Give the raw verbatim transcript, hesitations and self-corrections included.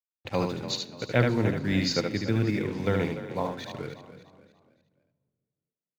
intelligence, but everyone agrees that the ability of learning belongs to it.